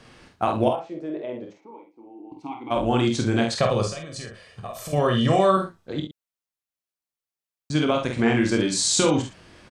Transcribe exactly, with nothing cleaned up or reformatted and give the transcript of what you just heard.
Uh, Washington and Detroit. So we'll, we'll talk about one each of the next couple of segments here. Uh, for your... Uh, is it about the Commanders that is so